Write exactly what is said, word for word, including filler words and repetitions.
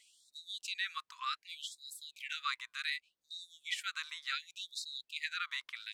ಯೋಚನೆ ಮತ್ತು ಆತ್ಮವಿಶ್ವಾಸ ದೃಢವಾಗಿದ್ದರೆ ನೀವು ವಿಶ್ವದಲ್ಲಿ ಯಾವುದೇ ವಿಷಯಕ್ಕೆ ಹೆದರಬೇಕಿಲ್ಲ.